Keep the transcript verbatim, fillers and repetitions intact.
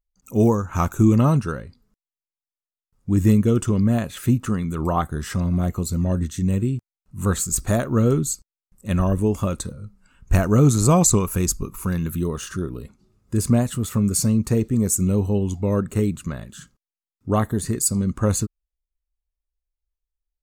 or Haku and Andre. We then go to a match featuring the Rockers Shawn Michaels and Marty Jannetty versus Pat Rose and Arvel Hutto. Pat Rose is also a Facebook friend of yours truly. This match was from the same taping as the No Holds Barred cage match. Rockers hit some impressive